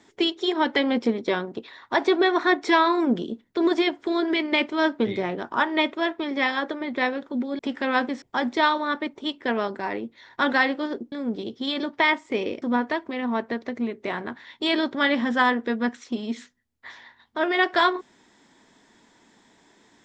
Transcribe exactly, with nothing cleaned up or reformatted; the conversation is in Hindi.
ठीक ही होटल में चली जाऊंगी। और जब मैं वहां जाऊंगी तो मुझे फोन में नेटवर्क मिल जी। जाएगा, और नेटवर्क मिल जाएगा तो मैं ड्राइवर को बोल ठीक करवा के, और जाओ वहां पे ठीक करवाओ गाड़ी। और गाड़ी को लूंगी कि ये लो पैसे, सुबह तक मेरे होटल तक लेते आना, ये लो तुम्हारे हजार रुपए बख्शीश, और मेरा काम